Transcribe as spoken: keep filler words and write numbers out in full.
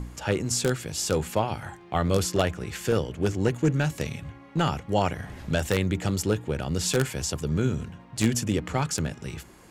Titan's surface so far are most likely filled with liquid methane, not water. Methane becomes liquid on the surface of the moon due to the approximately